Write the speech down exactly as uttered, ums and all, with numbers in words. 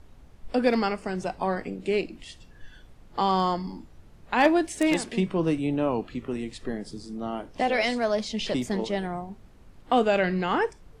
a good amount of friends that are engaged. Um, I would say just people that you know, people that you experience. Is not that are in relationships people. in general. Oh, that are not?